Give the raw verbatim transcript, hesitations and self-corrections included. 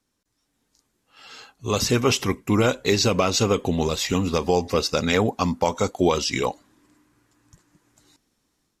La seva estructura és a base d'acumulacions de volves de neu amb poca cohesió.